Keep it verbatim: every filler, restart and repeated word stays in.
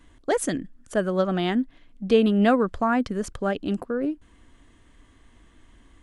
"Listen," said the little man, deigning no reply to this polite inquiry.